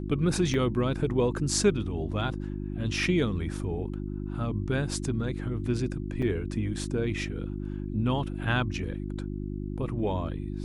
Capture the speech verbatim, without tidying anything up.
But Missus Yeobright had well considered all that, and she only thought how best to make her visit appear to Eustacia not abject, but wise.